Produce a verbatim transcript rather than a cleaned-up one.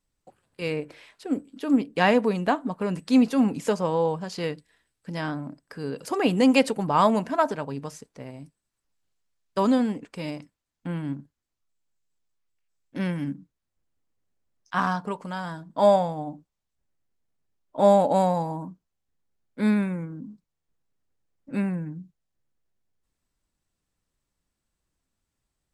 예, 좀, 좀 야해 보인다? 막 그런 느낌이 좀 있어서 사실 그냥 그 소매 있는 게 조금 마음은 편하더라고, 입었을 때. 너는 이렇게, 음, 음. 아, 그렇구나. 어, 어, 어, 음, 음.